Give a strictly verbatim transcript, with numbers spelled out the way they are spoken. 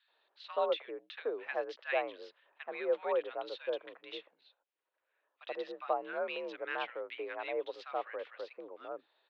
Solitude, too, has its dangers, and we avoid it under certain conditions. But it is by no means a matter of being unable to suffer it for a single moment.